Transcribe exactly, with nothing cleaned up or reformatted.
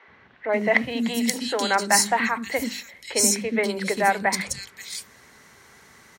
Roeddech chi gyd yn sôn am bethau hapus cyn i chi fynd gyda'r bechgyn.